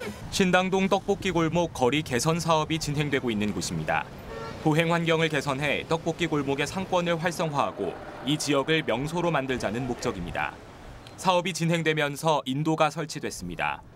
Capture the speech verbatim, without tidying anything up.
신당동 떡볶이 골목 거리 개선 사업이 진행되고 있는 곳입니다. 도행 환경을 개선해 떡볶이 골목의 상권을 활성화하고 이 지역을 명소로 만들자는 목적입니다. 사업이 진행되면서 인도가 설치됐습니다.